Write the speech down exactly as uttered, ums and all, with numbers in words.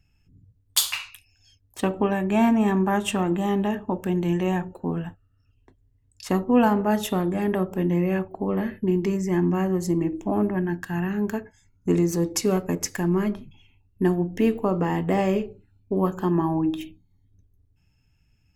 Chakula gani ambacho Waganda hupendelea kula? Chakula ambacho Waganda hupendelea kula ni ndizi ambazo zimepondwa na karanga zilizotiwa katika maji na hupikwa baadaye huwa kama uji.